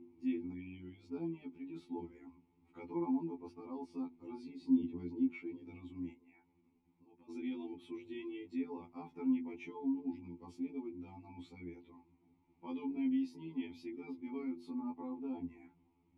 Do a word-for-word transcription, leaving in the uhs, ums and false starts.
Отдельное ее издание предисловием, в котором он бы постарался разъяснить возникшее недоразумение. Но по зрелом обсуждении дела автор не почел нужным последовать данному совету. Подобные объяснения всегда сбиваются на оправдание,